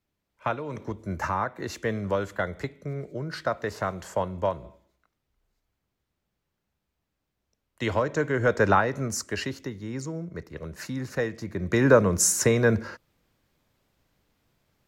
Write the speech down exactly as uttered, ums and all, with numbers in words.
Hallo und guten Tag, ich bin Wolfgang Picken und Stadtdechant von Bonn. Die heute gehörte Leidensgeschichte Jesu mit ihren vielfältigen Bildern und Szenen